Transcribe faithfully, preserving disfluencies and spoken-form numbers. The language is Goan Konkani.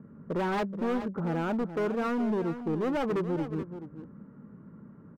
रात दीस घरां भितर रावन मेरुशेली बाबडी भुरगीं.